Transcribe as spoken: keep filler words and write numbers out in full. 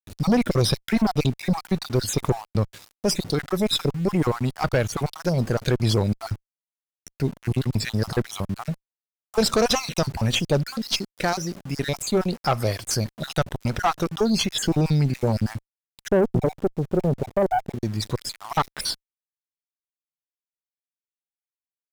Non mi ricordo se prima del primo tweet o del secondo ho scritto che il professor Burioni ha perso completamente la Trebisonda. Tu, tu mi insegni la Trebisonda, eh? Per scoraggiare il tampone cita dodici casi di reazioni avverse. Il tampone provato dodici su un milione. Cioè, questo strumento ha parlato dei discorsi Novax.